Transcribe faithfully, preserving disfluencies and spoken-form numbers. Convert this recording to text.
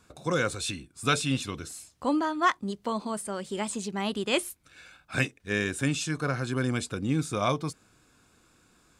心優しい須田慎一郎です。こんばんは、日本放送東島えりです。はい、えー、先週から始まりましたニュースアウト